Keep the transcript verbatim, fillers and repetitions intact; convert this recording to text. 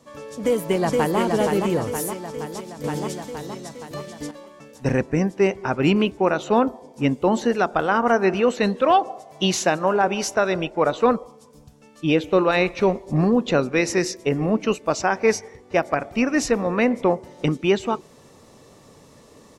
Desde la palabra de Dios. De repente abrí mi corazón y entonces la palabra de Dios entró y sanó la vista de mi corazón. Y esto lo ha hecho muchas veces en muchos pasajes que a partir de ese momento empiezo a